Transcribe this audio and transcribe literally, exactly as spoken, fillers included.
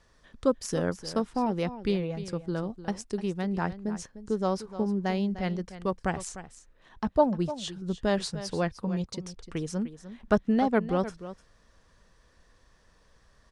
To observe so far the appearance of law as to give indictments to those whom they intended to oppress, upon which the persons were committed to prison, but never brought